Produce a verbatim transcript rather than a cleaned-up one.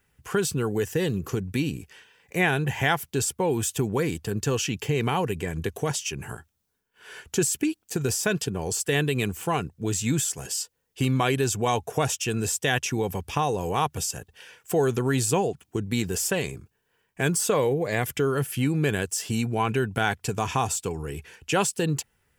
prisoner within could be, and half disposed to wait until she came out again to question her. To speak to the sentinel standing in front was useless. He might as well question the statue of Apollo opposite, for the result would be the same. And so, after a few minutes, he wandered back to the hostelry, just in time